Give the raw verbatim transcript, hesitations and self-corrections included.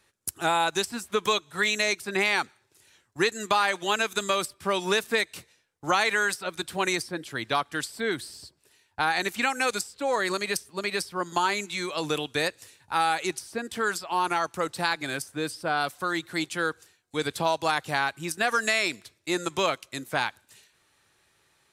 Uh, this is the book Green Eggs and Ham, written by one of the most prolific writers of the twentieth century, Doctor Seuss. Uh, and if you don't know the story, let me just let me just remind you a little bit. Uh, it centers on our protagonist, this uh, furry creature with a tall black hat. He's never named in the book, in fact.